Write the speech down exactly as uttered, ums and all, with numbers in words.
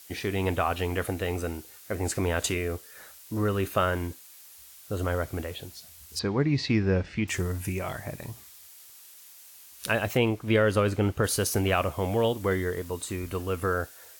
You're shooting and dodging different things and everything's coming at you. Really fun. Those are my recommendations. So where do you see the future of V R heading? I, I think V R is always going to persist in the out-of-home world where you're able to deliver